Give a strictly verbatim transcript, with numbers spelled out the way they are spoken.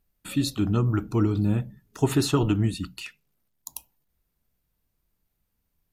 Fils de nobles polonais, professeur de musique.